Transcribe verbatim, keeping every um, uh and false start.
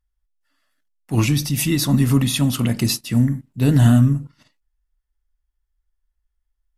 Pour justifier son évolution sur la question, Dunham